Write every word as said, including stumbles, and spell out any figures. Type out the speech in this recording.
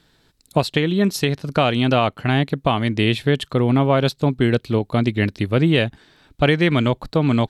Australian ਸਿਹਤ ਅਧਿਕਾਰੀਆਂ ਦਾ ਆਖਣਾ ਹੈ ਕਿ ਭਾਵੇਂ ਦੇਸ਼ ਵਿੱਚ ਕਰੋਨਾ ਵਾਇਰਸ ਤੋਂ ਪੀੜਤ ਲੋਕਾਂ ਦੀ ਗਿਣਤੀ ਵਧੀ ਹੈ, ਪਰ ਇਹਦੇ ਮਨੁੱਖ ਤੋਂ ਮਨੁੱਖ